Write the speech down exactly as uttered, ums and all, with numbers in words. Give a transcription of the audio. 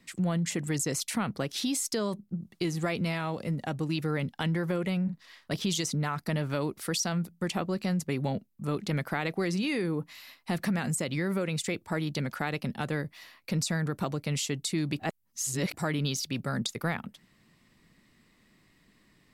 one should resist Trump. Like, he still is right now in a believer in undervoting. Like, he's just not going to vote for some Republicans, but he won't vote Democratic. Whereas you have come out and said you're voting straight party Democratic, and other concerned Republicans should too, because the party needs to be burned to the ground.